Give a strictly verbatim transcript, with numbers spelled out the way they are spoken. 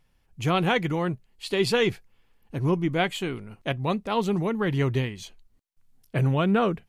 John Hagedorn, stay safe, and we'll be back soon at one thousand one Radio Days. And one note,